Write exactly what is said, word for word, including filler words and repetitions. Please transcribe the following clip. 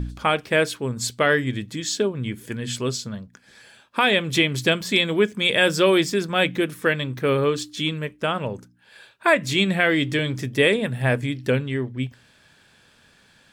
Podcast will inspire you to do so when you finish listening. Hi, I'm James Dempsey, and with me, as always, is my good friend and co-host, Gene McDonald. Hi, Gene. How are you doing today, and have you done your week?